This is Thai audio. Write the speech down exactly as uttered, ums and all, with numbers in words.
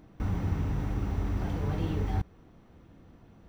ก็ถือว่าดีอยู่นะ